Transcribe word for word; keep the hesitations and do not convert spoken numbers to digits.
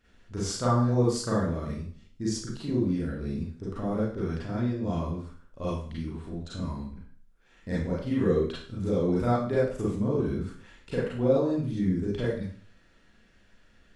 The style of Scarlatti is peculiarly the product of Italian love of beautiful tone, and what he wrote, though without depth of motive, kept well in view the technique